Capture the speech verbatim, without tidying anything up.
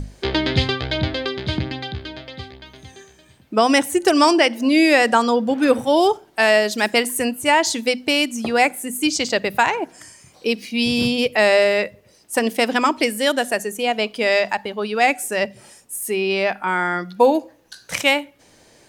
Bon, merci tout le monde d'être venu dans nos beaux bureaux. Euh, je m'appelle Cynthia, je suis V P du U X ici chez Shopify. Et puis, euh, ça nous fait vraiment plaisir de s'associer avec euh, Apéro U X. C'est un beau, très